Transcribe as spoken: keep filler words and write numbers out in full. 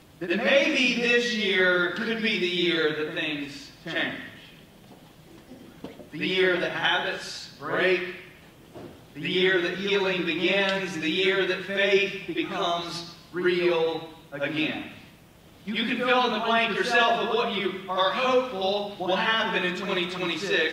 that maybe this year could be the year that things change. The year that habits break, the year that healing begins, the year that faith becomes real again. You can fill in the blank yourself of what you are hopeful will happen in twenty twenty-six.